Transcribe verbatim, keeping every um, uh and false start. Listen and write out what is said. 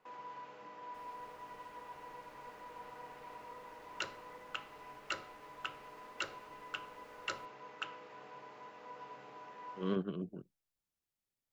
Mhm mhm mhm.